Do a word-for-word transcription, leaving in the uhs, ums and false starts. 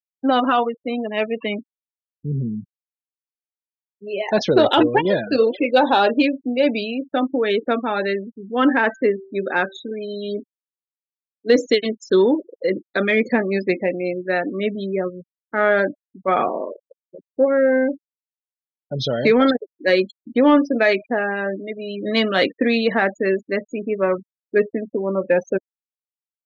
love how we sing and everything. Mm-hmm. Yeah. That's really so cool. I'm trying yeah. to figure out if maybe some way, somehow, there's one artist you've actually listened to, American music, I mean, that maybe you've heard about before. I'm sorry? Do you want to, like, do you want to, like, uh, maybe name, like, three artists? Let's see if I've listened to one of their songs.